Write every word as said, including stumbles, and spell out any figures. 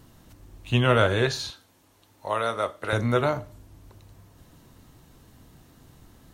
Quina hora és? Hora de prendre?